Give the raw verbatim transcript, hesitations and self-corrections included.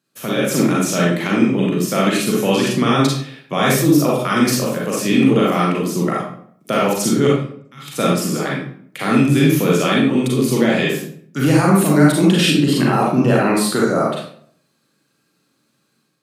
Verletzungen anzeigen kann und uns dadurch zur Vorsicht mahnt, weist uns auch Angst auf etwas hin oder warnt uns sogar. Darauf zu hören, achtsam zu sein, kann sinnvoll sein und uns sogar helfen. Wir haben von ganz unterschiedlichen Arten der Angst gehört.